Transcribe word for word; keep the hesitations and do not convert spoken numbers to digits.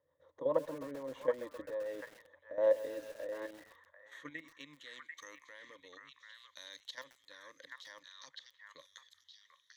The one I'm going to really want to show you today uh, is a fully in-game programmable uh, countdown and count up clock.